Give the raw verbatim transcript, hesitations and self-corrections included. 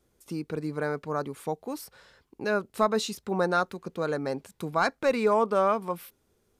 преди време по Радио Фокус. Това беше споменато като елемент. Това е периода, в